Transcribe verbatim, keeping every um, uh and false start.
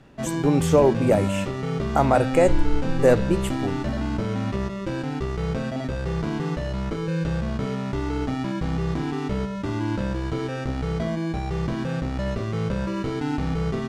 d'un sol biaix, amb arquet de mig punt.